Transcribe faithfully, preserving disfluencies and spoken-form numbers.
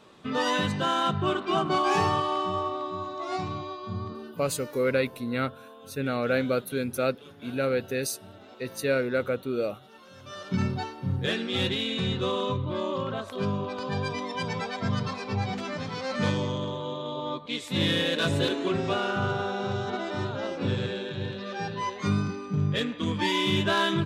Pasoko eraikina zena orain batzuentzat hilabetez etxea bilakatu da. El mi herido corazón no quisiera ser culpable en tu vida en